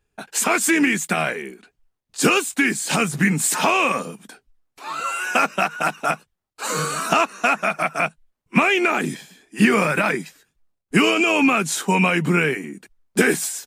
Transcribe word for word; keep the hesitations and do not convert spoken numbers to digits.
Sashimi style. Justice has been served. My knife, your life. You're no match for my blade. Death